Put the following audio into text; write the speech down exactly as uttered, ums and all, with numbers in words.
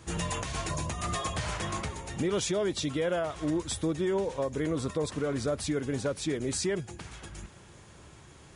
Miloš Jović i Gera u studiju brinu za tonsku realizaciju i organizaciju emisije.